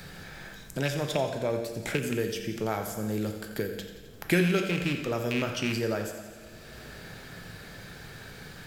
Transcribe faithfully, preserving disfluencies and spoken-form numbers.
And let's not talk about the privilege people have when they look good. Good-looking people have a much easier life.